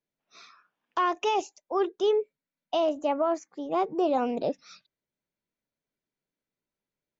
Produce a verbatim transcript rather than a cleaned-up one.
Aquest últim és llavors cridat de Londres.